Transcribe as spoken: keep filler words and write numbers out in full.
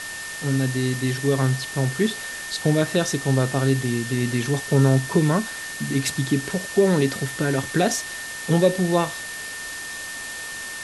on a des, des joueurs un petit peu en plus. Ce qu'on va faire, c'est qu'on va parler des, des, des joueurs qu'on a en commun, expliquer pourquoi on les trouve pas à leur place. On va pouvoir